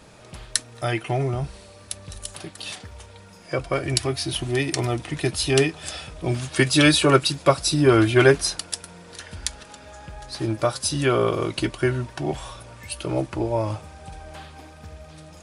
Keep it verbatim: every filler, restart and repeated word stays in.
avec l'angle. Hein. Et après, une fois que c'est soulevé, on n'a plus qu'à tirer. Donc vous pouvez tirer sur la petite partie euh, violette. C'est une partie euh, qui est prévue pour, justement pour... Euh,